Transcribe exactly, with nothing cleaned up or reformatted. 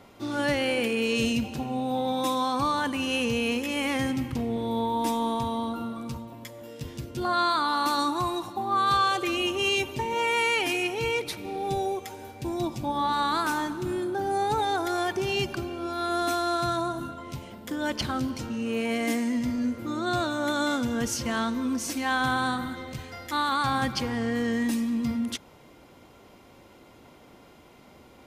微波莲波，浪花里飞出欢乐的歌，歌唱天鹅向下珍珠。